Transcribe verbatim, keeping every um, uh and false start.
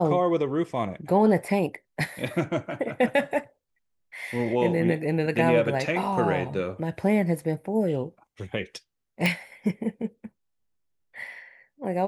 oh, car with a roof on it. Go in a tank. Well, well, And then the, and then the then guy you would have be a like, tank parade "Oh, though. my plan has been foiled." Right. Like I